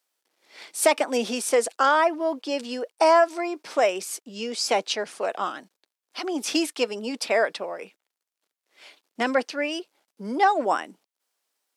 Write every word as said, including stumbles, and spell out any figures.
Secondly, he says, I will give you every place you set your foot on. That means he's giving you territory. Number three, no one